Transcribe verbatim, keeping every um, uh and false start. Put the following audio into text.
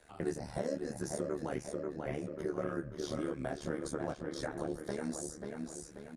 and his head is this sort of like sort of like angular geometric sort of like jackal face.